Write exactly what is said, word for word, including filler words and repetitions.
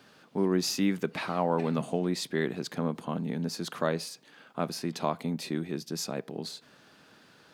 will receive the power when the Holy Spirit has come upon you. And this is Christ obviously talking to his disciples.